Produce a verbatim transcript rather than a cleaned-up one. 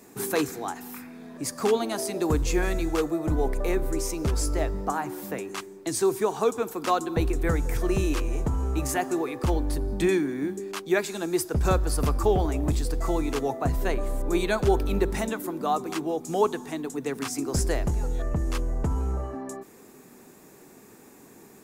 faith life. He's calling us into a journey where we would walk every single step by faith. And so if you're hoping for God to make it very clear exactly what you're called to do, you're actually going to miss the purpose of a calling, which is to call you to walk by faith, where you don't walk independent from God, but you walk more dependent with every single step.